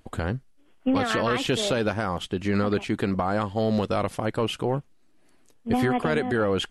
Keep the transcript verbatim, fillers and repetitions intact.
Okay. No, let's let's just it. say the house. Did you know okay. that you can buy a home without a FICO score? No, if your credit bureau is